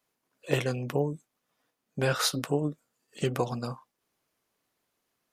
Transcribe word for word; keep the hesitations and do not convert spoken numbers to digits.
Eilenbourg, Merseburg et Borna.